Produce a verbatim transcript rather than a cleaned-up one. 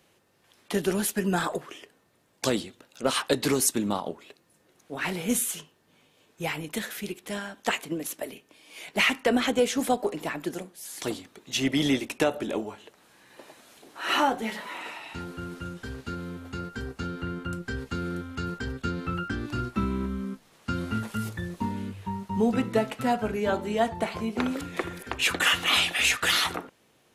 تدرس بالمعقول. طيب رح ادرس بالمعقول. وعلى الهزي يعني تخفي الكتاب تحت المزبله لحتى ما حدا يشوفك وانت عم تدرس. طيب جيبي لي الكتاب بالاول. حاضر. مو بدك كتاب الرياضيات تحليليه؟ شكرا نعيمه شكرا.